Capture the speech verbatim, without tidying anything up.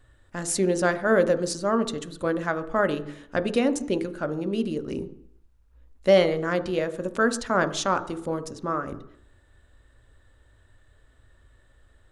As soon as I heard that Missus Armitage was going to have a party, I began to think of coming immediately. Then an idea for the first time shot through Florence's mind.